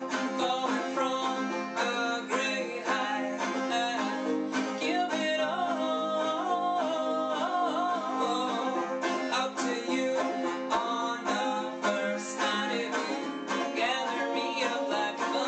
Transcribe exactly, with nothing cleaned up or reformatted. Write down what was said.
falling from a great height, give it all up to you on the first night. If you gather me up like a